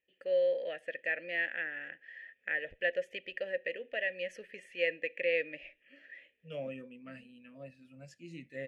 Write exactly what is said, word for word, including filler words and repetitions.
o acercarme a, a, a los platos típicos de Perú, para mí es suficiente, créeme. No, yo me imagino, eso es una exquisitez.